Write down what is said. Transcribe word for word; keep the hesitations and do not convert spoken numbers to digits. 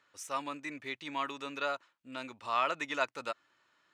ಹೊಸಾ ಮಂದಿನ್ ಭೇಟಿ ಮಾಡೂದಂದ್ರ ನಂಗ್ ಭಾಳ ದಿಗಿಲಾಗ್ತದ.